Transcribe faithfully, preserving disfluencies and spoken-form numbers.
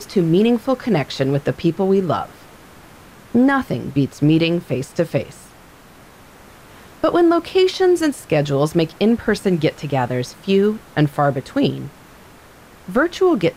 to meaningful connection with the people we love. Nothing beats meeting face-to-face. But when locations and schedules make in-person get-togethers few and far between, virtual get